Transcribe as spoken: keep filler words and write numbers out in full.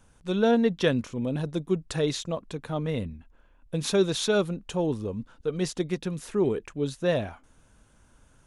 The learned gentleman had the good taste not to come in, and so the servant told them that Mister Gitemthruet was there.